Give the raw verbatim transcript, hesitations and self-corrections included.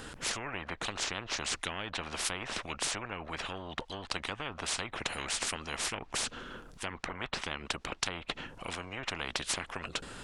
Surely the conscientious guides of the faith would sooner withhold altogether the sacred host from their flocks than permit them to partake of a mutilated sacrament.